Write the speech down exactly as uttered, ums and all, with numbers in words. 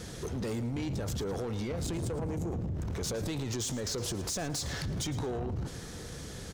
they meet after a whole year, so it's a rendezvous. Because I think it just makes absolute sense to go